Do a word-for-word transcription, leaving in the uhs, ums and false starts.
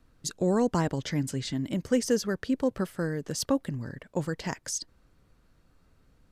Use oral Bible translation in places where people prefer the spoken word over text.